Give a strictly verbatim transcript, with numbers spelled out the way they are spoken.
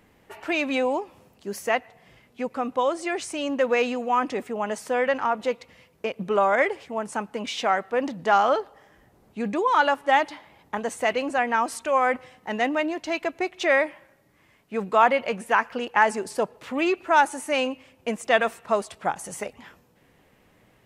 Preview, you set, you compose your scene the way you want to. If you want a certain object blurred, you want something sharpened, dull, you do all of that, and the settings are now stored. And then when you take a picture, you've got it exactly as you. So pre-processing instead of post-processing.